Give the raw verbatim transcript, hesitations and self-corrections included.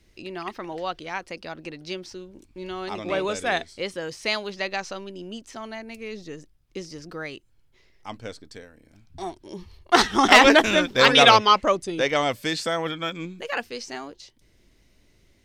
You know, I'm from Milwaukee. I'll take y'all to get a gym suit. You know, I don't know Wait, what's that? that? It's a sandwich that got so many meats on that nigga. It's just, it's just great. I'm pescatarian. Uh-uh. I don't have nothing. I need all a, my protein. They got a fish sandwich or nothing? They got a fish sandwich.